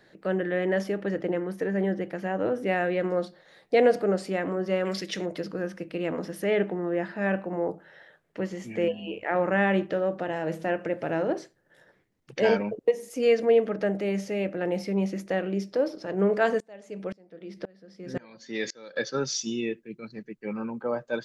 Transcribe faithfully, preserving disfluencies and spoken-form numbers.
Cuando Lore nació, pues ya teníamos tres años de casados, ya habíamos, ya nos conocíamos, ya habíamos hecho muchas cosas que queríamos hacer, como viajar, como pues este, Mm, ahorrar y todo para estar preparados. claro, Entonces sí es muy importante ese planeación y ese estar listos, o sea, nunca vas a estar cien por ciento listo, eso sí es no, sí, eso, eso sí, estoy consciente que uno nunca va a estar